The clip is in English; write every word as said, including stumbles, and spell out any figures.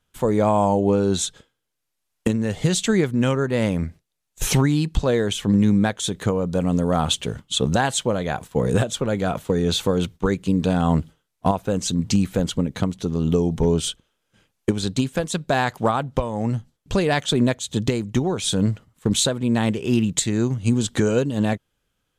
for y'all was in the history of Notre Dame, three players from New Mexico have been on the roster. So that's what I got for you. That's what I got for you as far as breaking down offense and defense when it comes to the Lobos. It was a defensive back, Rod Bone, played actually next to Dave Duerson from seventy-nine to eighty-two. He was good. And